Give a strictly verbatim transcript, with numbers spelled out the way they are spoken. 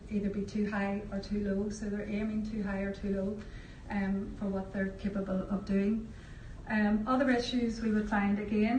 either be too high or too low, so they're aiming too high or too low um, for what they're capable of doing. Um, other issues we would find again